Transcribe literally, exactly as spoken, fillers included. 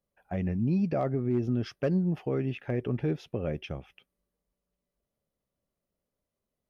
Eine nie dagewesene Spendenfreudigkeit und Hilfsbereitschaft.